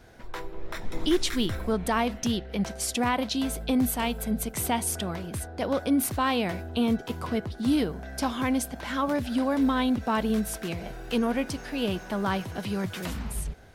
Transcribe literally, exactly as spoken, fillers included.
Each week, we'll dive deep into the strategies, insights, and success stories that will inspire and equip you to harness the power of your mind, body, and spirit in order to create the life of your dreams.